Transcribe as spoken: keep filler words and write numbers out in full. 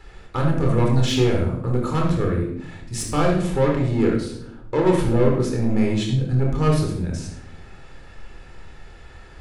Anna Pavlovna Scherer, on the contrary, despite her forty years, overflowed with animation and impulsiveness.